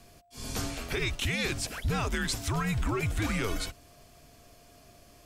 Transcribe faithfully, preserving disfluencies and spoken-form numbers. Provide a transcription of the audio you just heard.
Hey kids, now there's three great videos.